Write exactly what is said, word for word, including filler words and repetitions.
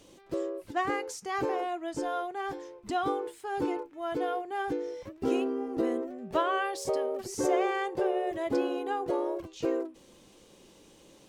Flagstaff, Arizona, don't forget Winona, Kingman, Barstow, San Bernardino, won't you?